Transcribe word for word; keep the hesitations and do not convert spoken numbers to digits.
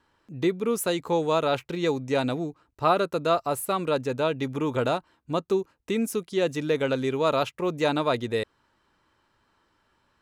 ಡಿಬ್ರು-ಸೈಖೋವಾ ರಾಷ್ಟ್ರೀಯ ಉದ್ಯಾನವು ಭಾರತದ ಅಸ್ಸಾಂ ರಾಜ್ಯದ ಡಿಬ್ರೂಗಢ ಮತ್ತು ತಿನ್ಸುಕಿಯಾ ಜಿಲ್ಲೆಗಳಲ್ಲಿರುವ ರಾಷ್ಟ್ರೋದ್ಯಾನವಾಗಿದೆ.